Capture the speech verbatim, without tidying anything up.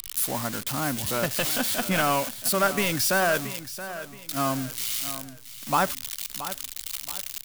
four hundred times, but you know. So that being said, um, my my my